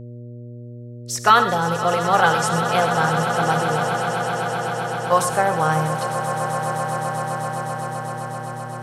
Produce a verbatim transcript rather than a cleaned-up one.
Skandaali oli moralismin eltaannuttava villa. Oscar Wilde.